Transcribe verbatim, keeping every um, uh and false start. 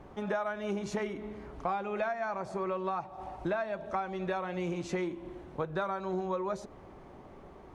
من درنه شيء؟ قالوا لا يا رسول الله، لا يبقى من درنه شيء، والدرن هو الوسع